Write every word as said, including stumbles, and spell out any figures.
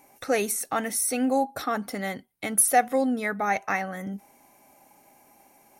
place on a single continent and several nearby islands.